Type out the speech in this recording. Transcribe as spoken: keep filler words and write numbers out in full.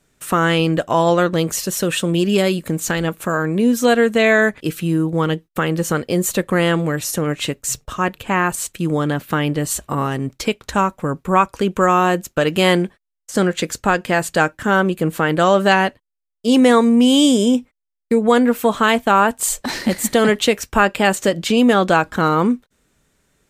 find all our links to social media. You can sign up for our newsletter there. If you want to find us on Instagram, we're Stoner Chicks Podcast. If you want to find us on TikTok, we're Broccoli Broads. But again, stoner chicks podcast dot com. You can find all of that. Email me your wonderful high thoughts at stoner chicks podcast at gmail dot com.